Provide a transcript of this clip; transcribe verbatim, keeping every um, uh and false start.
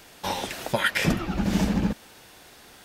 Oh, fuck.